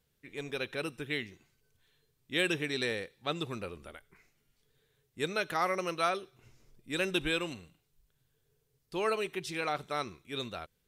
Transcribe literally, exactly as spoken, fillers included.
என்கிற கருத்துகள் ஏடுகளிலே வந்து கொண்டிருந்தன. என்ன காரணம் என்றால் இரண்டு பேரும் தோழமை கட்சிகளாகத்தான் இருந்தார்.